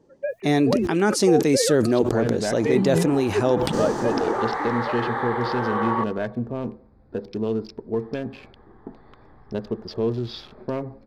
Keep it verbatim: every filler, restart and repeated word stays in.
And I'm not saying that they serve no purpose. Like, they definitely help. But for just demonstration purposes and using a vacuum pump that's below this workbench, that's what this hose is from.